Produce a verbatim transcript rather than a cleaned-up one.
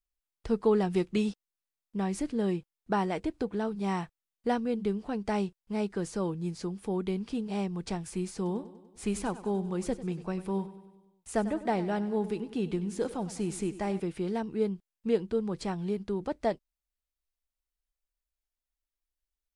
Thôi cô làm việc đi. Nói dứt lời, bà lại tiếp tục lau nhà. La Nguyên đứng khoanh tay ngay cửa sổ nhìn xuống phố đến khi nghe một tràng xí số, xí xảo cô mới giật mình quay vô. Giám đốc Đài Loan Ngô Vĩnh Kỳ đứng giữa phòng xỉ xỉ tay về phía Lam Uyên, miệng tuôn một tràng liên tu bất tận.